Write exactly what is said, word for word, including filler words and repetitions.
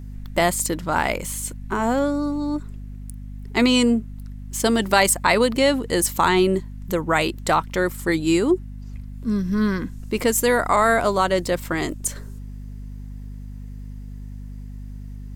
Best advice. Oh, I mean, some advice I would give is find the right doctor for you. Mm-hmm. Because there are a lot of different